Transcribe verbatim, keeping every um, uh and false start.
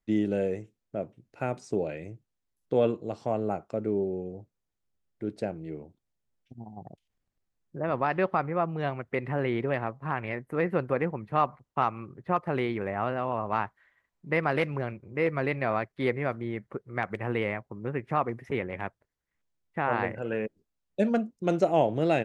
ดีเลยแบบภาพสวยตัวละครหลักก็ดูดูแจ่มอยู่ใช่แล้วแบบว่าด้วยความที่ว่าเมืองมันเป็นทะเลด้วยครับภาคเนี้ยด้วยส่วนตัวที่ผมชอบความชอบทะเลอยู่แล้วแล้วแบบว่าได้มาเล่นเมืองได้มาเล่นแบบว่าเกมที่แบบมีแมปเป็นทะเลผมรู้สึกชอบเป็นพิเศษเลยครับใช่ ตอนเป็นทะเลเอ๊ะมันมันจะออกเมื่อไหร่